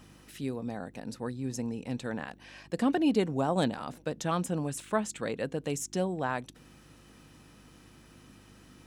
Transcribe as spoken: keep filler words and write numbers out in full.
Few Americans were using the internet. The company did well enough, but Johnson was frustrated that they still lagged